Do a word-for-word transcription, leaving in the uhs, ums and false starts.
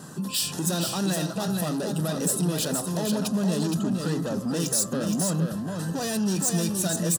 is an online platform that gives an estimation of how much money YouTube creators makes per month. Why Nix makes an estimation